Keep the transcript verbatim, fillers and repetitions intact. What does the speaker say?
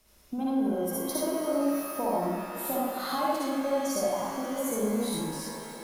Minerals typically form from high temperature aqueous solutions.